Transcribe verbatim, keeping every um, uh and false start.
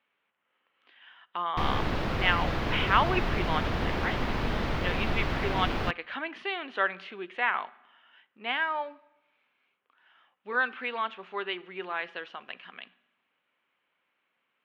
Um, now, how we pre-launch is different. You know, it used to be pre-launch was like a coming soon, starting two weeks out. Now, we're in pre-launch before they realize there's something coming.